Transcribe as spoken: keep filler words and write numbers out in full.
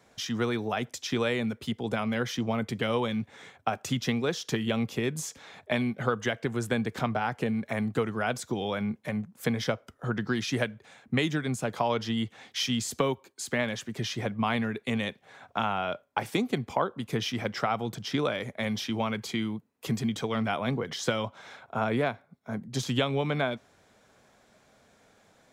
She really liked Chile and the people down there. She wanted to go and uh, teach English to young kids. And her objective was then to come back and, and go to grad school and, and finish up her degree. She had majored in psychology. She spoke Spanish because she had minored in it. Uh, I think in part because she had traveled to Chile and she wanted to continue to learn that language. So uh, yeah, uh, just a young woman at